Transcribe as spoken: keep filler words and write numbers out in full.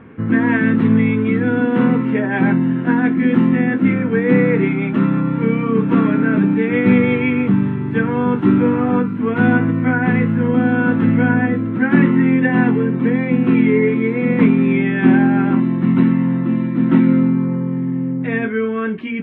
Imagining you care, I could stand here waiting, fool for another day. Don't suppose what the price, what the price, the price that I would pay. Yeah, yeah, yeah. Everyone keeps